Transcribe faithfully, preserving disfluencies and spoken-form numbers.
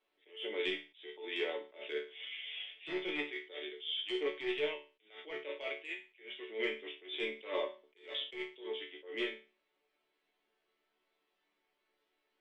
José Madrid se podía hacer. ciento diez hectáreas. Yo creo que ya la cuarta parte, que en estos momentos presenta el aspecto, los equipamientos,